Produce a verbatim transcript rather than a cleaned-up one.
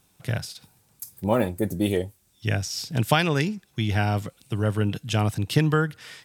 Good morning. Good to be here. Yes. And finally, we have the Reverend Jonathan Kinberg.